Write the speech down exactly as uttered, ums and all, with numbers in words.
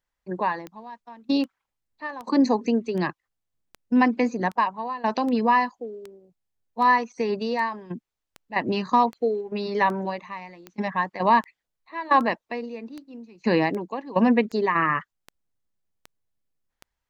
เก่งกว่าเลยเพราะว่าตอนที่ถ้าเราขึ้นชกจริงๆอ่ะมันเป็นศิลปะเพราะว่าเราต้องมีไหว้ครูไหว้สเตเดียมแบบมีครอบครูมีรำมวยไทยอะไรอย่างนี้ใช่ไหมคะแต่ว่าถ้าเราแบบไปเรียนที่ยิมเฉยๆอ่ะหนูก็ถือว่ามันเป็นกีฬา